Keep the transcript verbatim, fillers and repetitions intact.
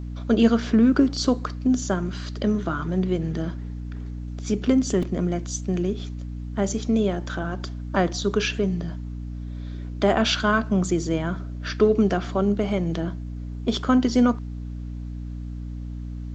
und ihre Flügel zuckten sanft im warmen Winde. Sie blinzelten im letzten Licht, als ich näher trat, allzu geschwinde. Da erschraken sie sehr, stoben davon behende. Ich konnte sie nur